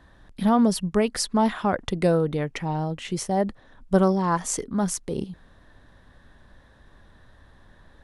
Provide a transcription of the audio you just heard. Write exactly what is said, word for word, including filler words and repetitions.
"It almost breaks my heart to go, dear child," she said, "but alas, it must be."